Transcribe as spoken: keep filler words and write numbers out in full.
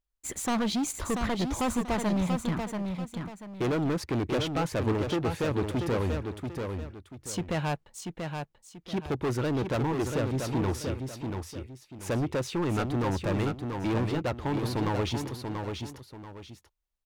s'enregistre auprès de trois États américains. Elon Musk ne cache pas sa volonté de faire de Twitter une super app, super app, qui proposerait notamment des services financiers. Sa mutation est maintenant entamée et on vient d'apprendre son enregistrement.